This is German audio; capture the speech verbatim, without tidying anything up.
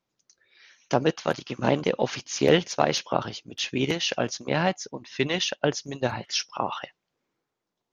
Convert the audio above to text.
Damit war die Gemeinde offiziell zweisprachig mit Schwedisch als Mehrheits- und Finnisch als Minderheitssprache.